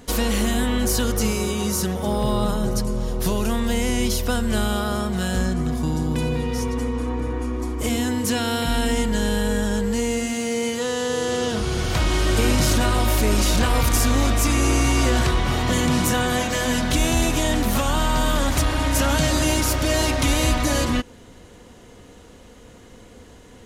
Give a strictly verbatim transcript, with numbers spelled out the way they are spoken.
will hin zu diesem Ort, wo du mich beim Namen rufst, in deine Nähe. Ich lauf, ich lauf zu dir, in deine Gegenwart, dein Licht begegnet mir.